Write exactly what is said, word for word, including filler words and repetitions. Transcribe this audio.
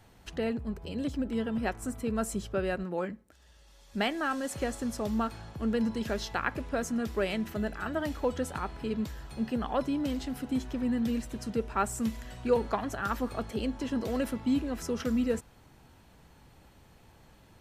stellen und endlich mit ihrem Herzensthema sichtbar werden wollen. Mein Name ist Kerstin Sommer und wenn du dich als starke Personal Brand von den anderen Coaches abheben und genau die Menschen für dich gewinnen willst, die zu dir passen, ja ganz einfach authentisch und ohne Verbiegen auf Social Media